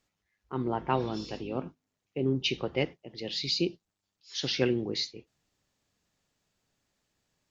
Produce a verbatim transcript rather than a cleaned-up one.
Amb la taula anterior fent un xicotet exercici sociolingüístic.